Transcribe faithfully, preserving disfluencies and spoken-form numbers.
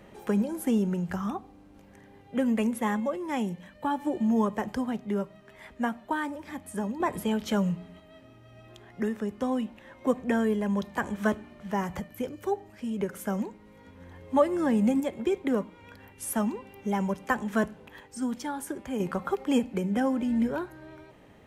với những gì mình có. Đừng đánh giá mỗi ngày qua vụ mùa bạn thu hoạch được, mà qua những hạt giống bạn gieo trồng. Đối với tôi, cuộc đời là một tặng vật và thật diễm phúc khi được sống. Mỗi người nên nhận biết được, sống là một tặng vật dù cho sự thể có khốc liệt đến đâu đi nữa.